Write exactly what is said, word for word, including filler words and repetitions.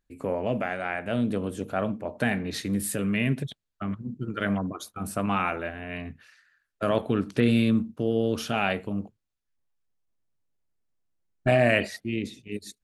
Dico, vabbè, dai, adesso devo giocare un po' a tennis. Inizialmente sicuramente andremo abbastanza male, eh, però col tempo, sai, con... Eh, sì, sì, sì.